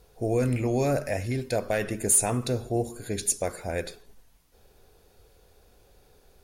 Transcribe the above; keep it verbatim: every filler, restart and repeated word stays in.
Hohenlohe erhielt dabei die gesamte Hochgerichtsbarkeit.